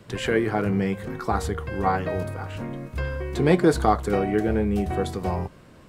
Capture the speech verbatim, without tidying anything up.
to show you how to make a classic rye old fashioned. To make this cocktail, you're going to need, first of all,